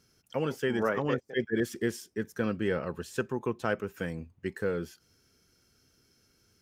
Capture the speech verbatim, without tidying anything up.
I want to say this. Right. I want to say that it's it's it's going to be a, a reciprocal type of thing because